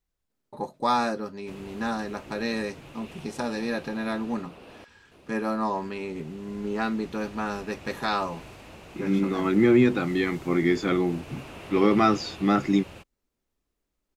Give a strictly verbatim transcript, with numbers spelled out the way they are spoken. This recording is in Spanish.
pocos cuadros ni, ni nada en las paredes, aunque quizás debiera tener alguno. Pero no, mi, mi ámbito es más despejado. No, el mío mío también, porque es algo, lo veo más, más limpio.